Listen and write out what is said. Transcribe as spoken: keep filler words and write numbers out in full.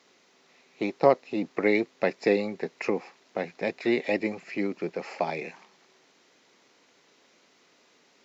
He thought he brave by saying the truth, by actually adding fuel to the fire.